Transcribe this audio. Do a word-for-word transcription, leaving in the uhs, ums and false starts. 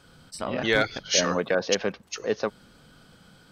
So yeah, yeah sure. Then we just if it it's a